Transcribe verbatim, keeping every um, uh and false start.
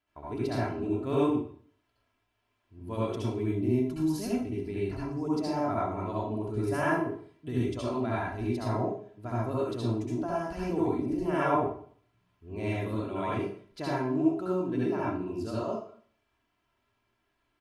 với chàng nguồn cơm. Vợ chồng mình nên thu xếp để về thăm vua cha và hoàng hậu một thời gian, để cho ông bà thấy cháu và vợ chồng chúng ta thay đổi như thế nào. Nghe vợ nói, chàng mua cơm lấy làm mừng rỡ.